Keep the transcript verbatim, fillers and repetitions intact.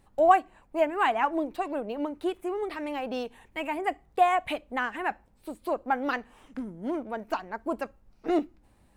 โอ๊ยเวียนไม่ไหวแล้วมึงช่วยกูอยู่นี้มึงคิดซิว่ามึงทำยังไงดีในการที่จะแก้เผ็ดนาให้แบบสุดๆมันๆวันจันทร์นะกูจะ